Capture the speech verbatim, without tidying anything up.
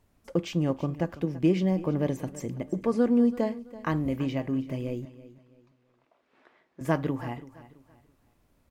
Očního kontaktu v běžné konverzaci neupozorňujte a nevyžadujte jej. Za druhé.